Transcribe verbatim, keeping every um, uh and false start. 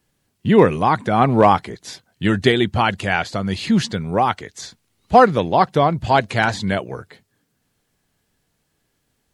You are Locked On Rockets, your daily podcast on the Houston Rockets, part of the Locked On Podcast Network.